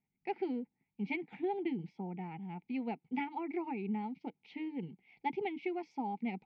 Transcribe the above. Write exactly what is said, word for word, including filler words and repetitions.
ก็คืออย่างเช่นเครื่องดื่มโซดานะคะฟีลแบบน้ำอร่อยน้ำสดชื่นและที่มันชื่อว่าซอฟต์เนี่ย